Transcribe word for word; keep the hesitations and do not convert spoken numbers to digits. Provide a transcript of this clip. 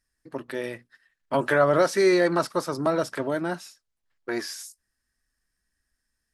porque aunque la verdad sí hay más cosas malas que buenas, pues